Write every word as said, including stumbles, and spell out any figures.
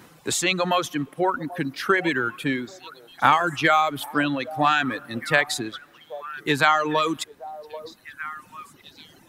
The single most important contributor to our jobs-friendly climate in Texas is our low